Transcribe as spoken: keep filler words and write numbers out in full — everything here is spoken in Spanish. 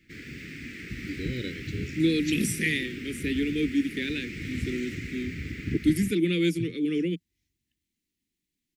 ¿Y no habrán hecho eso? No, no sé, no sé, yo nomás vi, dije, ala, ¿tú hiciste alguna vez una, alguna broma?